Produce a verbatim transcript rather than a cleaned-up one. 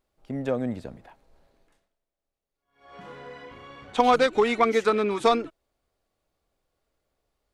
김정윤 기자입니다. 청와대 고위 관계자는 우선